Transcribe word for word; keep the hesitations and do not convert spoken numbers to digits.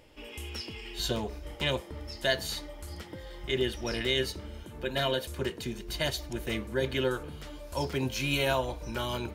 So, you know, that's, it is what it is. But now let's put it to the test with a regular OpenGL non